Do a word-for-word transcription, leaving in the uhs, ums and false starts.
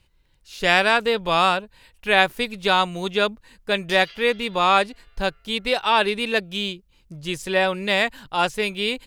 शैह्‌रै दे बाह्‌र traffic jam मूजब कंडक्टरै दी अवाज थक्की ते हारी दी लग्गी जिसलै उ'न्नै असें गी